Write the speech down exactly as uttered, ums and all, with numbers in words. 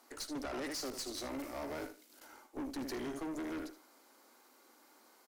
mit Alexa zusammenarbeitet und die Telekom will